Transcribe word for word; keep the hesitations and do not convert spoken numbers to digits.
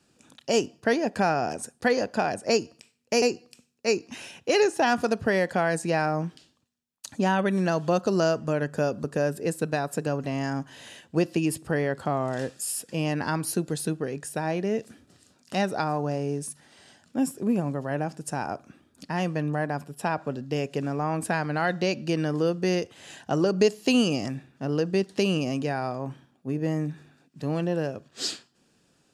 Eight, prayer cards, prayer cards, eight, eight, eight. It is time for the prayer cards, y'all. Y'all already know, buckle up, Buttercup, because it's about to go down with these prayer cards. And I'm super, super excited. As always, let's we're going to go right off the top. I ain't been right off the top of the deck in a long time. And our deck getting a little bit, a little bit thin. A little bit thin, y'all. We've been doing it up.